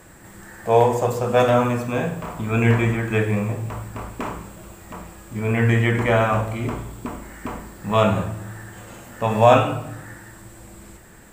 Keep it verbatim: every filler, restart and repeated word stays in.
तो सबसे पहले हम इसमें यूनिट डिजिट देखेंगे। यूनिट डिजिट क्या है आपकी वन है, तो वन